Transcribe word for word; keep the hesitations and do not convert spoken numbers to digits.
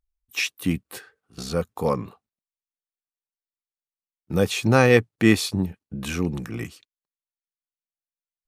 чтит закон. Ночная песнь джунглей.